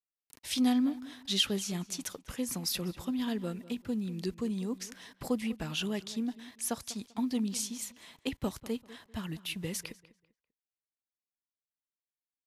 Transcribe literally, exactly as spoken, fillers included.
Finalement, j'ai choisi un titre présent sur le premier album éponyme de Ponyhawks, produit par Joachim, sorti en deux mille six et porté par le tubesque